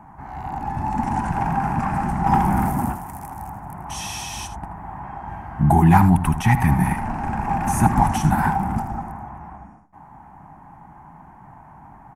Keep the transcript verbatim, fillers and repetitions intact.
Голямото четене започна.